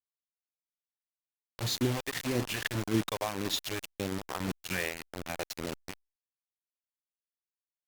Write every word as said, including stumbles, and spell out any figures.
Os na ydych chi edrych yn fwy gofalus drwy'r ffilm am y dre yng nghanol y teledu.